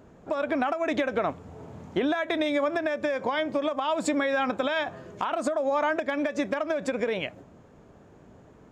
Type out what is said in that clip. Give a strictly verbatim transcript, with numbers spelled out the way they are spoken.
அதற்கு நடவடிக்கை எடுக்கணும். இல்லாட்டி நீங்கள் வந்து நேற்று கோயம்புத்தூரில் வஉசி மைதானத்தில் அரசோட ஓராண்டு கண்காட்சி திறந்து வச்சுருக்கிறீங்க.